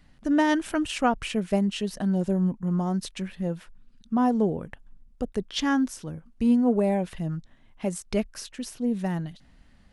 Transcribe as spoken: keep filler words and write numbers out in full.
The man from Shropshire ventures another remonstrative, "My lord," but the Chancellor, being aware of him, has dexterously vanished.